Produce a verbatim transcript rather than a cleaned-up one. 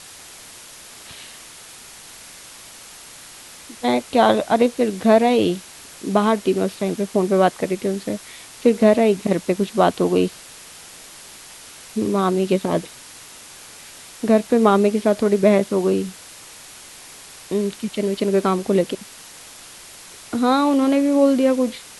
मैं क्या, अरे फिर घर आई, बाहर थी मैं उस टाइम पे, फोन पे बात कर रही थी उनसे। फिर घर आई, घर पे कुछ बात हो गई मामी के साथ। घर पे मामी के साथ थोड़ी बहस हो गई किचन विचन के काम को लेके। हाँ, उन्होंने भी बोल दिया कुछ।